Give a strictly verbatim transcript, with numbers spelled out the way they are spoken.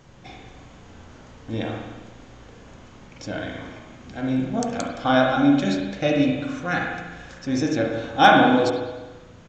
Yeah. So anyway, I mean, what a pile, I mean, just petty crap. So he sits there, I'm almost